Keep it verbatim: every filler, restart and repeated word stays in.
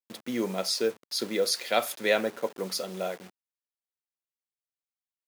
und Biomasse sowie aus Kraft-Wärme-Kopplungsanlagen.